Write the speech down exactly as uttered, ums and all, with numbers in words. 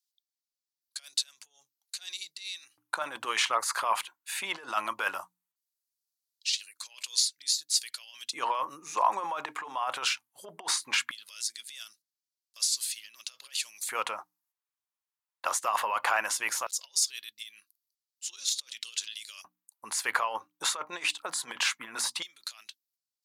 Kein Tempo, keine Ideen, keine Durchschlagskraft, viele lange Bälle. Schiri Cortus ließ die Zwickauer mit ihrer, sagen wir mal diplomatisch, robusten Spielweise gewähren, was zu vielen Unterbrechungen führte. Das darf aber keineswegs als Ausrede dienen. So ist halt die dritte Liga. Und Zwickau ist halt nicht als mitspielendes Team bekannt.